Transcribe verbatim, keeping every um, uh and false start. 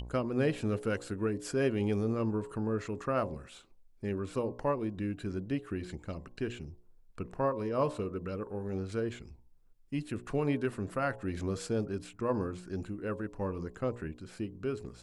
Combination affects a great saving in the number of commercial travelers, a result partly due to the decrease in competition, but partly also to better organization. Each of twenty different factories must send its drummers into every part of the country to seek business.